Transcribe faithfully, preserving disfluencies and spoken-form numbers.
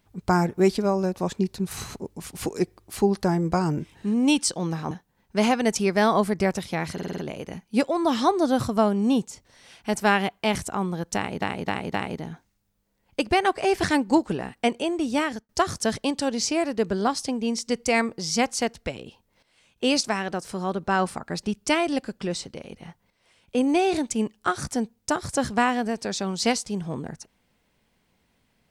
Een paar, weet je wel, het was niet een f- f- fulltime baan. Niets onderhandelen. We hebben het hier wel over dertig jaar geleden. Je onderhandelde gewoon niet. Het waren echt andere tijden. Ik ben ook even gaan googlen en in de jaren tachtig introduceerde de Belastingdienst de term Z Z P. Eerst waren dat vooral de bouwvakkers die tijdelijke klussen deden. In negentien achtentachtig waren het er zo'n zestienhonderd.